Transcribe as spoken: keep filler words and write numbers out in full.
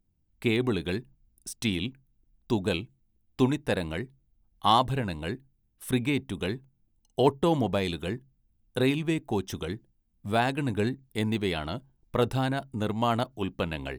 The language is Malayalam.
കേബിളുകൾ, സ്റ്റീൽ, തുകൽ, തുണിത്തരങ്ങൾ, ആഭരണങ്ങൾ, ഫ്രിഗേറ്റുകൾ, ഓട്ടോമൊബൈലുകൾ, റെയിൽവേ കോച്ചുകൾ, വാഗണുകൾ എന്നിവയാണ് പ്രധാന നിർമ്മാണ ഉൽപ്പന്നങ്ങൾ.